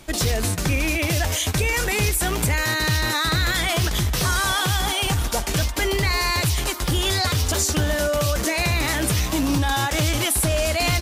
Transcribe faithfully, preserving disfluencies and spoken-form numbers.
Just give, give me some time. I walked up and asked if he liked to slow dance. He nodded his head and